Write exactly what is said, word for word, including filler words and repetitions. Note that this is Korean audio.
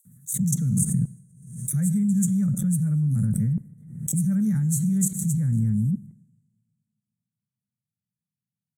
십육 절부터요. 바리새인들 중에 어떤 사람은 말하되 이 사람이 안식일을 지키지 아니하니